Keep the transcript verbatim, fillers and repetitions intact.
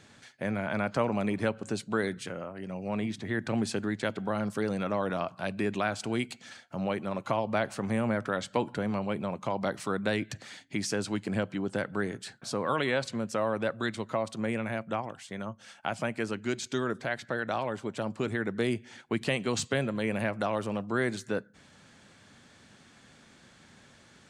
And, uh, and I told him I need help with this bridge. Uh, you know, one Easter here told me, said, reach out to Brian Freeling at R DOT. I did last week. I'm waiting on a call back from him. After I spoke to him, I'm waiting on a call back for a date. He says we can help you with that bridge. So early estimates are that bridge will cost a million and a half dollars. You know, I think as a good steward of taxpayer dollars, which I'm put here to be, we can't go spend a million and a half dollars on a bridge that